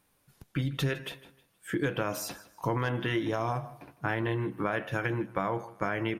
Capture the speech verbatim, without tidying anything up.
Bietet für das kommende Jahr einen weiteren Bauch-Beine